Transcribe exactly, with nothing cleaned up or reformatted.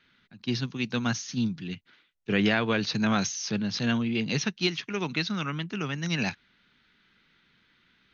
Aquí es un poquito más simple, pero allá igual suena más, suena, suena muy bien. Eso aquí, el choclo con queso normalmente lo venden en las